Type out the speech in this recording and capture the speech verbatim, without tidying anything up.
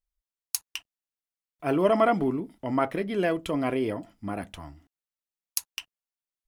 Aluora marambulu omakre gi lew tong' ariyo maratong'.